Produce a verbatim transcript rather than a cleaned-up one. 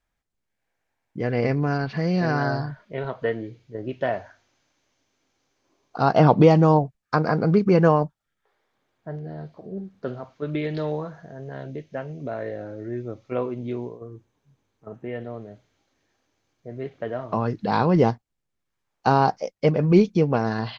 Dạo này em ờ, thấy em ờ, à, em học đàn gì, đàn guitar à? ờ, em học piano. Anh anh anh biết piano không? Anh à, cũng từng học với piano á. Anh à, biết đánh bài à, River Flow in You bằng piano này. Em biết bài đó không? Ôi đã quá vậy. Ờ, em em biết nhưng mà